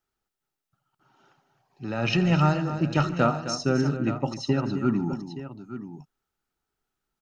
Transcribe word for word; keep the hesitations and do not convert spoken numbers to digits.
La générale écarta seule les portières de velours.